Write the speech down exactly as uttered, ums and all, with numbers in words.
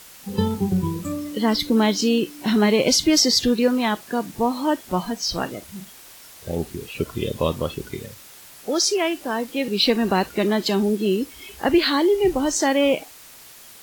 राजकुमार जी, हमारे SPS studio में आपका बहुत बहुत स्वागत है। थैंक यू, शुक्रिया, बहुत बहुत शुक्रिया। ओसीआई कार्ड के विषय में बात करना चाहूँगी। अभी हाल ही में बहुत सारे